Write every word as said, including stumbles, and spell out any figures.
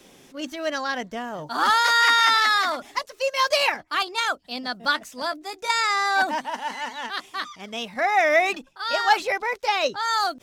We threw in a lot of dough. Oh! That's a female deer! I know, and the bucks love the dough. And they heard oh. it was your birthday. Oh,